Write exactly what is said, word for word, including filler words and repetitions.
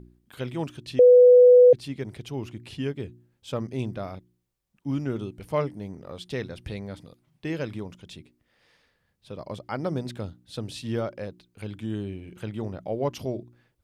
religionskritik kritik af den katolske kirke som en, der udnyttede befolkningen og stjal deres penge og sådan noget. Det er religionskritik. Så der er også andre mennesker, som siger, at religi- religion er overtro,